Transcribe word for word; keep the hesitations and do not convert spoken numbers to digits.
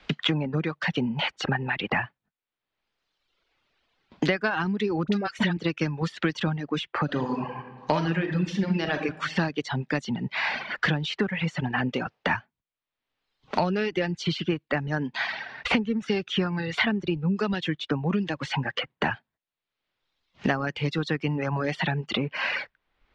집중에 노력하긴 했지만 말이다. 내가 아무리 오두막 사람들에게 모습을 드러내고 싶어도 언어를 능수능란하게 구사하기 전까지는 그런 시도를 해서는 안 되었다. 언어에 대한 지식이 있다면 생김새의 기형을 사람들이 눈감아줄지도 모른다고 생각했다. 나와 대조적인 외모의 사람들이